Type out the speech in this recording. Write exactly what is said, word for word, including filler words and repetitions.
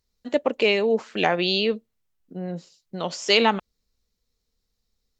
porque, uff, la vi, mm, no sé, la